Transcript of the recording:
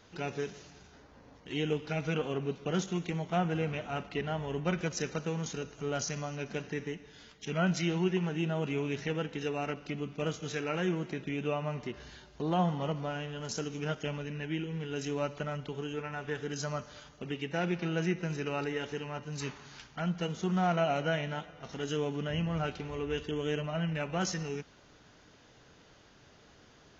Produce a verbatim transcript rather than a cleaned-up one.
काफिर, ये लोग काफिर और बुत परस्तों के मुकाबले में आपके नाम और बरकत से फतह नुसरत अल्लाह से मांगा करते थे। चुनांचे यहूदी मदीना और यहूदी खैबर की जब अरब की बुत परस्तों से लड़ाई होती तो ये दुआ मांगती, अल्लाहुम्मा रब्बना इन्ना नसअलुका बिहक़्क़ि अहमदिन नबिय्यिल उम्मिय्यिल लज़ी वअदतना अन तुख़्रिजा लना फ़ी आख़िरि ज़मान व बिकिताबिकल लज़ी तंज़िलु अलैना आख़िर मा तंज़िल अन तंसुरना अला अदाइना अख़रजहु अबू नईमुल हाकिम वल बैक़ी व ग़ैरुहुमा अन इब्न अब्बास।